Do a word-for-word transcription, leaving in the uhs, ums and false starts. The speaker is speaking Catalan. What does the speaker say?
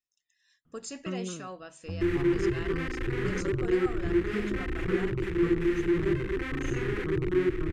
Potser per això ho va fer amb moltes ganes, i el seu col·lega holandès va parlar de globus oblongos.